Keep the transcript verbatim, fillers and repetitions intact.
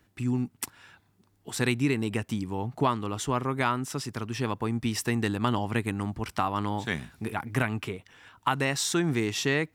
più, oserei dire negativo, quando la sua arroganza si traduceva poi in pista in delle manovre che non portavano sì. granché. Adesso invece